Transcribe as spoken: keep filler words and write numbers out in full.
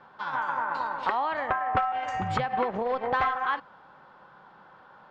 और जब होता